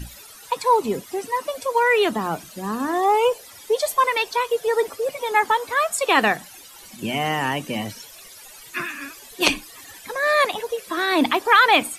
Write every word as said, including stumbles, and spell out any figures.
I told you, there's nothing to worry about, right? We just want to make Jackie feel included in our fun times together. Yeah, I guess. Come on, it'll be fine, I promise.